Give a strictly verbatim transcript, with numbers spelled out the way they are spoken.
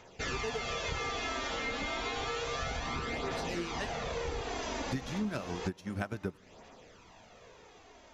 Did you know that you have a device?